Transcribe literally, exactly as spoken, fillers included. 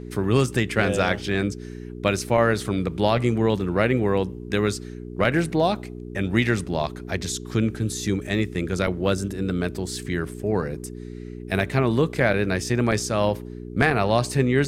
for real estate transactions. Yeah. But as far as from the blogging world and the writing world, there was writer's block and reader's block. I just couldn't consume anything because I wasn't in the mental sphere for it. And I kind of look at it and I say to myself, man, I lost ten years